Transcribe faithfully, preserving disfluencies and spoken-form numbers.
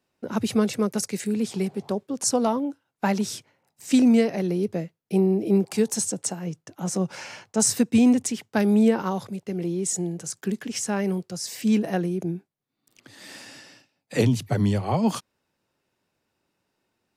habe ich manchmal das Gefühl, ich lebe doppelt so lang, weil ich viel mehr erlebe in, in kürzester Zeit. Also das verbindet sich bei mir auch mit dem Lesen, das Glücklichsein und das viel Erleben. Ähnlich bei mir auch.